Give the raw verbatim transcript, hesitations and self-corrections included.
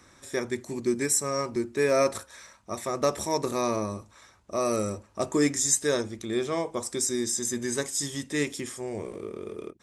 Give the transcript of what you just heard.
faire des cours de dessin, de théâtre, afin d'apprendre à, à, à coexister avec les gens, parce que c'est c'est- c'est des activités qui font, euh,